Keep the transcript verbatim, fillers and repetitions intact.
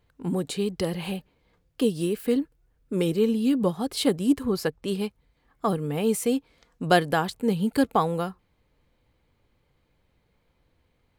مجھے ڈر ہے کہ یہ فلم میرے لیے بہت شدید ہو سکتی ہے اور میں اسے برداشت نہیں کر پاؤں گا۔